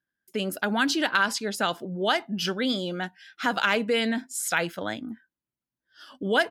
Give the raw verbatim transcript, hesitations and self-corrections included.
things, I want you to ask yourself, what dream have I been stifling? What